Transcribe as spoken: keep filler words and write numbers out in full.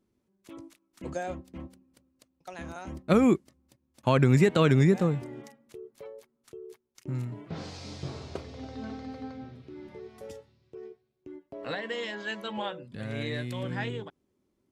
Ok không? Con này hả? Ừ. Thôi đừng giết tôi, đừng giết tôi. Ừ. Ladies and gentlemen, thì tôi thấy